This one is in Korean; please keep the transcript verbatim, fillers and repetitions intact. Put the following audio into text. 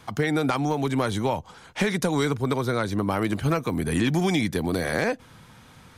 앞에 있는 나무만 보지 마시고 헬기 타고 위에서 본다고 생각하시면 마음이 좀 편할 겁니다. 일부분이기 때문에.